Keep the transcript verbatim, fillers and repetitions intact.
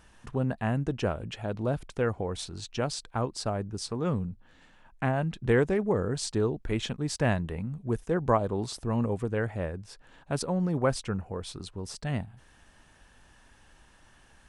Baldwin and the judge had left their horses just outside the saloon, and there they were, still patiently standing, with their bridles thrown over their heads, as only Western horses will stand.